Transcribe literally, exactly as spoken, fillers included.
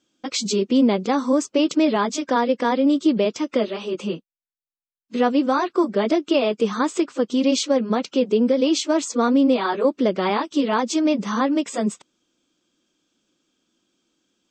अध्यक्ष जेपी नड्डा होसपेट में राज्य कार्यकारिणी की बैठक कर रहे थे। रविवार को गदग के ऐतिहासिक फकीरेश्वर मठ के दिंगलेश्वर स्वामी ने आरोप लगाया कि राज्य में धार्मिक संस्था